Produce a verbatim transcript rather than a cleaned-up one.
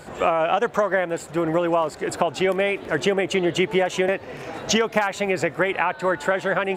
Uh, other program that's doing really well is it's called GeoMate, or GeoMate Junior G P S Unit. Geocaching is a great outdoor treasure hunting